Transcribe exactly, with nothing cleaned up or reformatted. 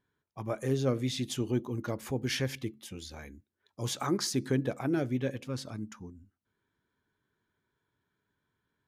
Aber Elsa wies sie zurück und gab vor, beschäftigt zu sein. Aus Angst, sie könnte Anna wieder etwas antun.